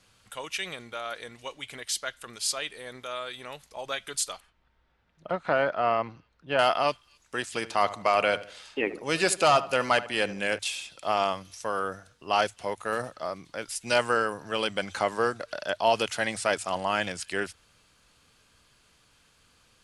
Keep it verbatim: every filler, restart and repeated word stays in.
coaching and uh, and what we can expect from the site, and uh, you know, all that good stuff. Okay. Um, yeah, I'll briefly talk about it. We just thought there might be a niche um, for live poker. Um, it's never really been covered. All the training sites online is geared